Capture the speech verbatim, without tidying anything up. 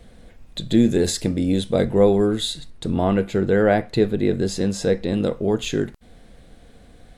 To do this can be used by growers to monitor their activity of this insect in the orchard.